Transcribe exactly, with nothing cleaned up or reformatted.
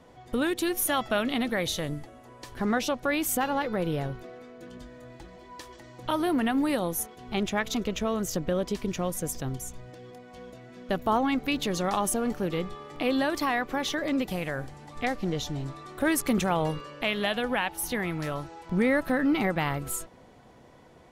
Bluetooth cell phone integration, commercial-free satellite radio, aluminum wheels, and traction control and stability control systems. The following features are also included: a low tire pressure indicator, air conditioning, cruise control, a leather-wrapped steering wheel, rear curtain airbags,